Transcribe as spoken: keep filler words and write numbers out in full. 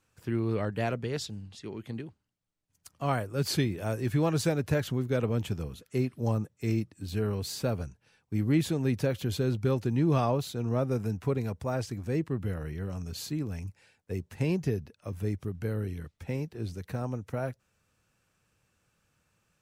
through our database and see what we can do. All right, let's see. Uh, if you want to send a text, we've got a bunch of those, eight one eight zero seven. We recently, texter says, built a new house, and rather than putting a plastic vapor barrier on the ceiling, they painted a vapor barrier. Paint is the common practice.